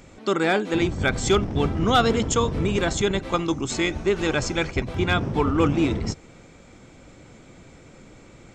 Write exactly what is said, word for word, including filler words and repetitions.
real de la infracción por no haber hecho migraciones cuando crucé desde Brasil a Argentina por los libres.